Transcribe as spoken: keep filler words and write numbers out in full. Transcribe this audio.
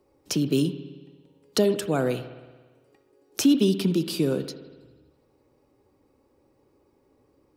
T B, don't worry. T B can be cured.